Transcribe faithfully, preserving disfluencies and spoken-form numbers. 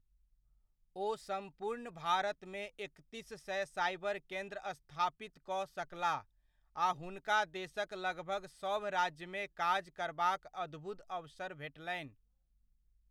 ओ सम्पूर्ण भारतमे एकतीस सए साइबर केन्द्र स्थापित कऽ सकलाह आ हुनका देशक लगभग सभ राज्यमे काज करबाक अद्भुत अवसर भेटलनि।